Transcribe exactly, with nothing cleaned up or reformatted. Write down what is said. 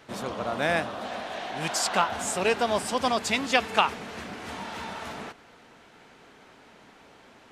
でしょうからね。内かそれとも外のチェンジアップか。